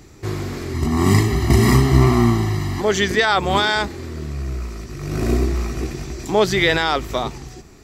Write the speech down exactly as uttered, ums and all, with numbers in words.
Mo ci siamo, eh? Mo sì che è in alfa.